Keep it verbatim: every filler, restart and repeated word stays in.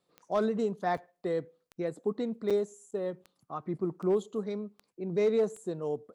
Already, in fact, uh, he has put in place uh, uh, people close to him in various, you know,